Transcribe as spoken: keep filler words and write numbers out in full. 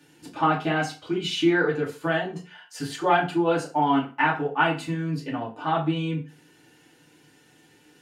podcast, please share it with a friend. Subscribe to us on Apple iTunes and on Podbean.